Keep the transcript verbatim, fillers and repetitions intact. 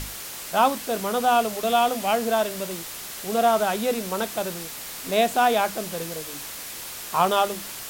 ராவுத்தர் மனதாலும் உடலாலும் வாழ்கிறார் என்பதை உணராத ஐயரின் மனக்கதவு லேசாய் ஆட்டம் தருகிறது. ஆனாலும்